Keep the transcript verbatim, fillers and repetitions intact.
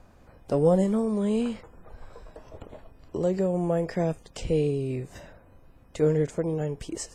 The one and only Lego Minecraft Cave. two hundred forty-nine pieces.